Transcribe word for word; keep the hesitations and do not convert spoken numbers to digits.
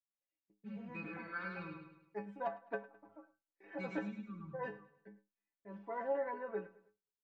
De regalado, Exacto. O de sea, filo. el, el traje de gallo del